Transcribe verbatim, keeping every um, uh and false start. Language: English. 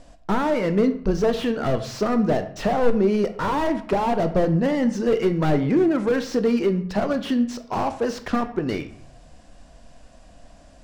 I am in possession of some that tell me I've got a bonanza in my university intelligence office company.